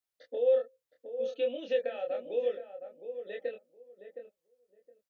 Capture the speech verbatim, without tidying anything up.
और उसके मुंह से कहा था गोल्ड, लेकिन लेकिन